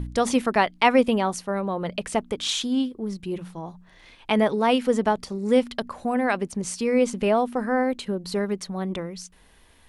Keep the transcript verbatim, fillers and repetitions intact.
Dulce forgot everything else for a moment except that she was beautiful, and that life was about to lift a corner of its mysterious veil for her to observe its wonders.